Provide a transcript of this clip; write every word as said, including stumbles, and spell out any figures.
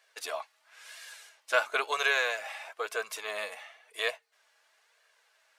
그죠? 자, 그럼 오늘의 벌전 진행, 예?